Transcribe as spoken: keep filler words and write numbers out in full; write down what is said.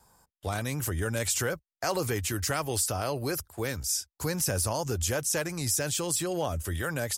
Planning for your next trip? Elevate your travel style with Quince. Quince has all the jet-setting essentials you'll want for your next